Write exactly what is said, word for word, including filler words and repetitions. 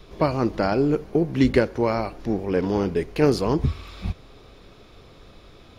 parentale obligatoire pour les moins de quinze ans.